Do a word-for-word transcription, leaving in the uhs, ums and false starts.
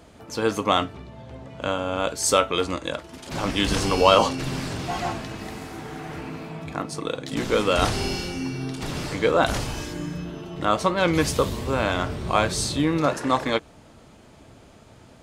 So here's the plan. Uh, circle, isn't it? Yeah. I haven't used this in a while. Cancel it. You go there. You go there. Now, something I missed up there. I assume that's nothing I...